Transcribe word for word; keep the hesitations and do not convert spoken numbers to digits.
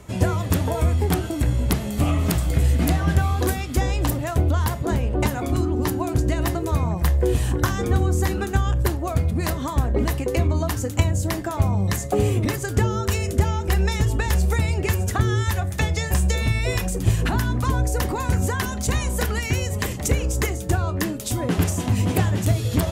And answering calls. Here's a dog eat dog, and man's best friend gets tired of fetching sticks. I'll box some quotes, I'll chase some leads, teach this dog new tricks. You gotta take your